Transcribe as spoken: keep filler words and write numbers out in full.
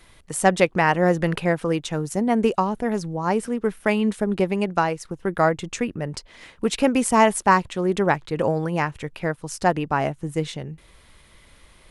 The subject matter has been carefully chosen, and the author has wisely refrained from giving advice with regard to treatment, which can be satisfactorily directed only after careful study by a physician.